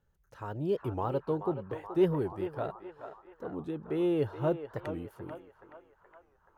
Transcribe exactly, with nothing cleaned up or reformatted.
स्थानीय इमारतों को बहते हुए देखा तो मुझे बेहद तकलीफ हुई।